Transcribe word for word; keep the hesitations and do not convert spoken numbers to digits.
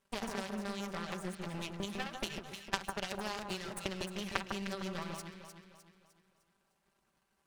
yes, one million dollars is going to make me happy. That's what I want, you know, it's going to make me happy, a million dollars.